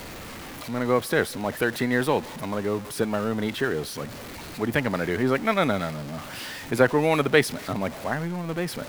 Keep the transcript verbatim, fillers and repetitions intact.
I'm going to go upstairs. I'm like thirteen years old. I'm going to go sit in my room and eat Cheerios. Like, what do you think I'm going to do? He's like, no, no, no, no, no, no. He's like, we're going to the basement. I'm like, why are we going to the basement?